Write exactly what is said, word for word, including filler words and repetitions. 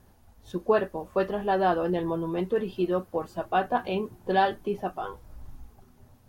Su cuerpo fue trasladado en el monumento erigido por Zapata en Tlaltizapán.